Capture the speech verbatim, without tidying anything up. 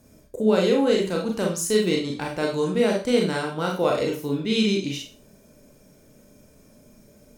kuwa Yoweri Kaguta Museveni atagombea tena mwaka wa elfu mbili